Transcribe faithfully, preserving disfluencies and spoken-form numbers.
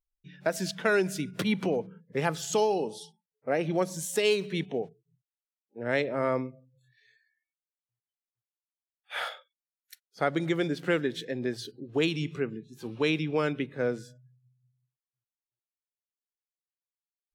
That's his currency. People. They have souls, right? He wants to save people, right? Um, so I've been given this privilege and this weighty privilege. It's a weighty one because